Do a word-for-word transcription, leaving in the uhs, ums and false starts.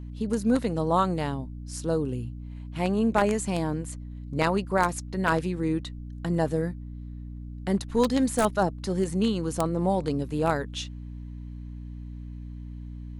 He was moving along now, slowly, hanging by his hands. Now he grasped an ivy root, another, and pulled himself up till his knee was on the molding of the arch.